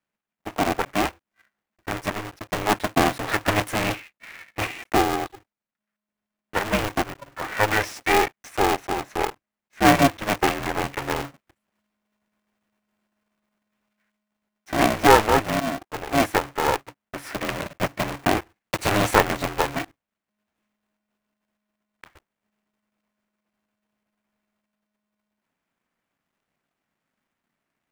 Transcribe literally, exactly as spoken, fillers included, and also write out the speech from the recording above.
ところとか、それにちょっともうちょっとその博物に、えっと、何年かこう話して、そうそうそう、それが決めたらいいんだろうけど、それじゃあまず、あの、A さんからそれにやってみて、いち、に、さんの順番ね。